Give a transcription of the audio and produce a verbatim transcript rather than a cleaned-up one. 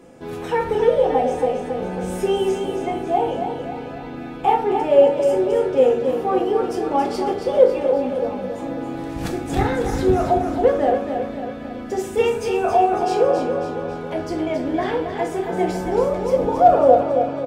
Carpe diem, I say, seize the day. Every day is a new day for you to march to the beat of your own drums, to dance to your own rhythm, to sing to your own tune, and to live life as if there's no tomorrow.